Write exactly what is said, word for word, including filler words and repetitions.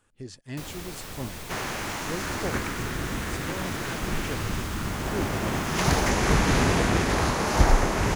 His answer was firm. Go forward. Still happy journey.